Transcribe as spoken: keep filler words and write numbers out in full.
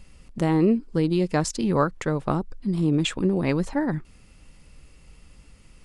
Then Lady Augusta York drove up, and Hamish went away with her.